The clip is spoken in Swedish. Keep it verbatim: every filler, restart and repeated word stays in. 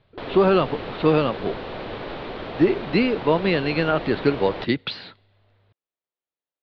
Så höll han på. Så höll han på. Det, det var meningen att det skulle vara tips.